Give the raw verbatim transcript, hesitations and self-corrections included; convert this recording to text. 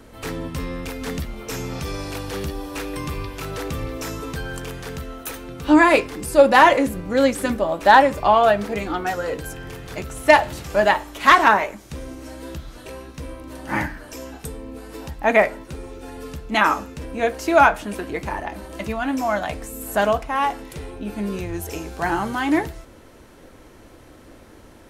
All right, so that is really simple. That is all I'm putting on my lids, except for that cat eye. Okay, now you have two options with your cat eye. If you want a more like subtle cat, you can use a brown liner,